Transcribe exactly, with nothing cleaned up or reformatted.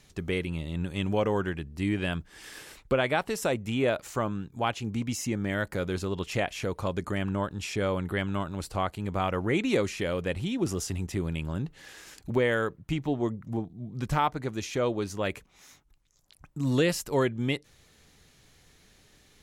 debating in, in what order to do them. But I got this idea from watching B B C America. There's a little chat show called The Graham Norton Show, and Graham Norton was talking about a radio show that he was listening to in England, where people were, were the topic of the show was like, list or admit